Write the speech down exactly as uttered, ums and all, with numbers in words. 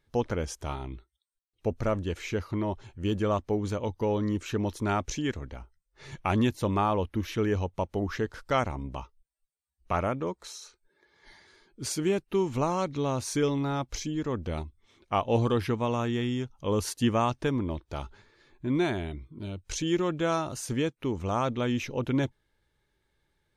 potrestán. Popravdě všechno věděla pouze okolní všemocná příroda. A něco málo tušil jeho papoušek Karamba. Paradox? Světu vládla silná příroda a ohrožovala jej lstivá temnota. Ne, příroda světu vládla již od ne...